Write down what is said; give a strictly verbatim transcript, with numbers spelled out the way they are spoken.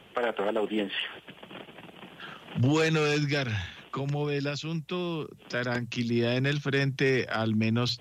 para toda la audiencia. Bueno, Edgar, ¿cómo ve el asunto? Tranquilidad en el frente, al menos